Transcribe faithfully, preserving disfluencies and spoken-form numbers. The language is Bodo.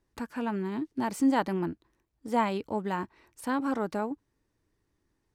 रैखा खालामनो नारसिनजादोंमोन, जाय अब्ला सा भारतआव